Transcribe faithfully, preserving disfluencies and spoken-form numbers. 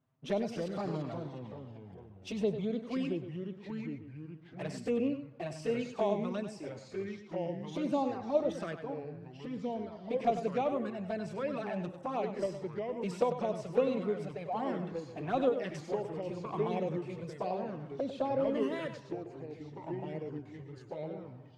Genesis Carmona. She's a beauty queen and a student in a city called Valencia. She's on that motorcycle because the government in Venezuela and the thugs, these so-called civilian groups that they've armed, another export from Cuba, Armada, the Cubans follow, they shot her in the head.